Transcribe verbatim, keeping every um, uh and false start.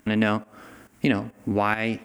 to know, you know, why